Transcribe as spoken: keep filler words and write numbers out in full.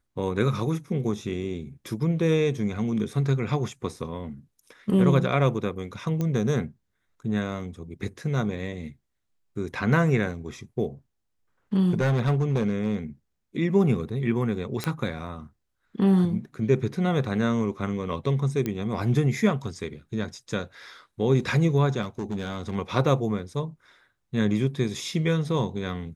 어, 내가 가고 싶은 곳이 두 군데 중에 한 군데 선택을 하고 싶었어. 여러 가지 음, 알아보다 보니까 한 군데는 그냥 저기 베트남의 그 다낭이라는 곳이고, 그 음, 다음에 한 군데는 일본이거든. 일본의 그냥 오사카야. 근- 음, 근데 베트남의 다낭으로 가는 건 어떤 컨셉이냐면 완전히 휴양 컨셉이야. 그냥 진짜 뭐 어디 다니고 하지 않고 그냥 정말 바다 보면서 그냥 리조트에서 쉬면서 그냥